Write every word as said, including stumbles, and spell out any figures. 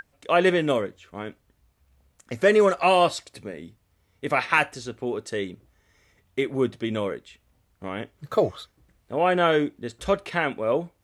I live in Norwich, right? If anyone asked me if I had to support a team, it would be Norwich, right? Of course. Now, I know there's Todd Cantwell,